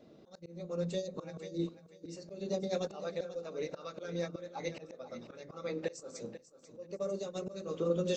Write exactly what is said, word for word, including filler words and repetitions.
আমার দিনে মনে হচ্ছে মানে বিশেষ করে যদি আমি আমার দাবা খেলার কথা বলি, দাবা খেলা আমি আগে খেলতে পারতাম, মানে এখন আমার ইন্টারেস্ট আছে। বলতে পারো যে আমার মধ্যে নতুন নতুন যে